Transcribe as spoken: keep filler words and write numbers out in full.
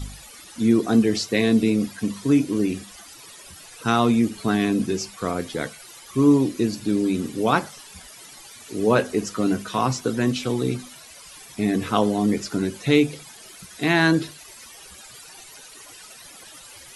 you understanding completely how you plan this project, who is doing what, what it's going to cost eventually, and how long it's going to take, and